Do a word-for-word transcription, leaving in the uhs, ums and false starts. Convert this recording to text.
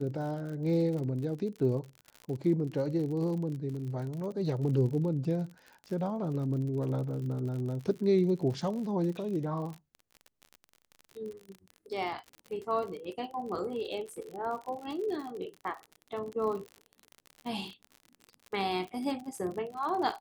người ta nghe và mình giao tiếp được. Còn khi mình trở về quê hương mình thì mình phải nói cái giọng bình thường của mình chứ. Chứ đó là là mình gọi là là, là, là, là thích nghi với cuộc sống thôi chứ có gì đâu. Ừ, dạ, thì thôi để cái ngôn ngữ thì em sẽ uh, cố gắng uh, luyện tập trau dồi. Ai, mà cái thêm cái sự văn hóa là